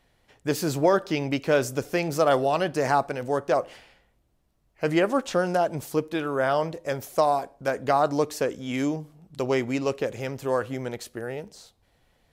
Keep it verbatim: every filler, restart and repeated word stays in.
This is working because the things that I wanted to happen have worked out. Have you ever turned that and flipped it around and thought that God looks at you the way we look at him through our human experience?